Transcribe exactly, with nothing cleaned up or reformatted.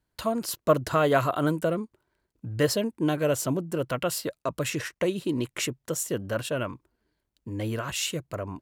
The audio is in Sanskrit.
मैरथान्स्पर्धायाः अनन्तरं बेसण्ट्नगरसमुद्रतटस्य अपशिष्टैः निक्षिप्तस्य दर्शनं नैराश्यपरम्।